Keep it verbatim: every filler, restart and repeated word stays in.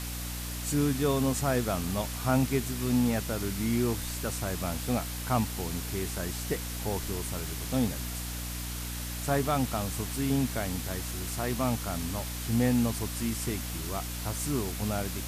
通常の裁判の判決文にあたる理由を付した裁判所が官報に掲載して公表されることになります。裁判官訴追委員会に対する裁判官の罷免の訴追請求は多数行われてき